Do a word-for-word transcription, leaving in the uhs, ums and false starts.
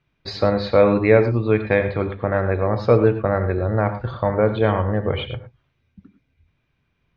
عربستان سعودی از بزرگترین تولیدکنندگان و صادرکنندگان نفت خام در جهان میباشد.